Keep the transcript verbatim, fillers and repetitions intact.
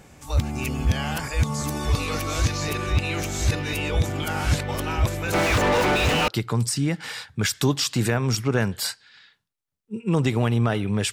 que acontecia, mas todos tivemos durante, não digo um ano e meio, mas